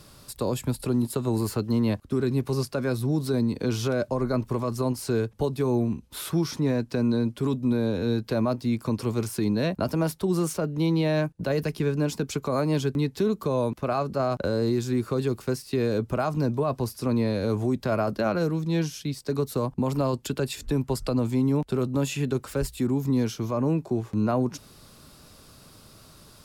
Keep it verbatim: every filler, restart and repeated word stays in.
sto ośmiostronicowe uzasadnienie, które nie pozostawia złudzeń, że organ prowadzący podjął słusznie ten trudny temat i kontrowersyjny. Natomiast to uzasadnienie daje takie wewnętrzne przekonanie, że nie tylko prawda, jeżeli chodzi o kwestie prawne, była po stronie wójta rady, ale również i z tego, co można odczytać w tym postanowieniu, które odnosi się do kwestii również warunków nauczania